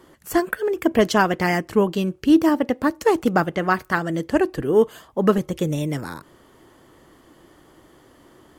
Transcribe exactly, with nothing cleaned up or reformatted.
සංක්‍රමණික ප්‍රජාවට අයත් රෝගීන් පීඩාවට පත්ව ඇති බවට වාර්තා වන තොරතුරු ඔබ වෙත ගෙන එනවා.